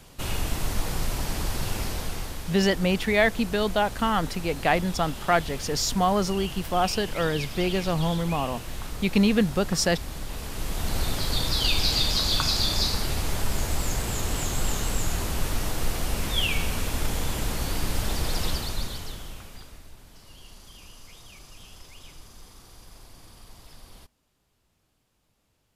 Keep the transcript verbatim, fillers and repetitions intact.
Visit matriarchy build dot com to get guidance on projects as small as a leaky faucet or as big as a home remodel. You can even book a session.